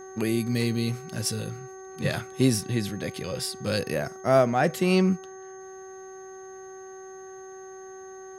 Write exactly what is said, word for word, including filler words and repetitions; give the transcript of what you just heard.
league, maybe. That's a yeah. He's he's ridiculous. But yeah, uh, my team.